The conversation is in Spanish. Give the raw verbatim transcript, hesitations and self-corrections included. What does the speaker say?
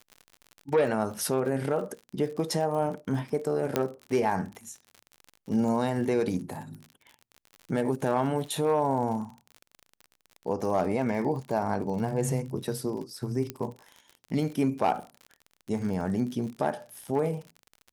Bueno, sobre rock, yo escuchaba más que todo el rock de antes, no el de ahorita. Me gustaba mucho, o todavía me gusta, algunas veces escucho su- sus discos, Linkin Park. Dios mío, Linkin Park fue